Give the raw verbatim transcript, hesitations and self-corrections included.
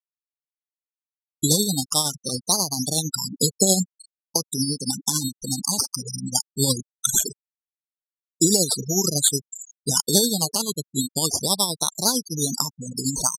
Leijona kaartoi palavan renkaan eteen, otti muutaman äänettömän askeleen ja loikkasi. Yleisö hurrasi ja leijona talutettiin pois lavalta raituvien aplodien